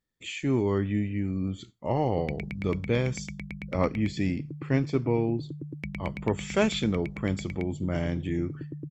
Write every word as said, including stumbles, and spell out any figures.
sure you use all the best, uh, you see, principles, uh, professional principles, mind you,